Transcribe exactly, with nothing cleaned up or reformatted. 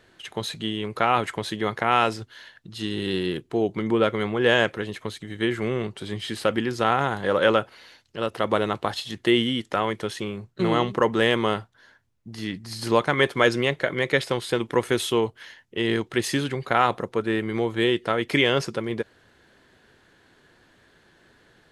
de conseguir um carro, de conseguir uma casa, de, pô, me mudar com a minha mulher pra gente conseguir viver juntos, a gente se estabilizar. Ela, ela, ela trabalha na parte de T I e tal, então assim, não é um Hum, problema de, de deslocamento, mas minha, ca- minha questão sendo professor, eu preciso de um carro para poder me mover e tal, e criança também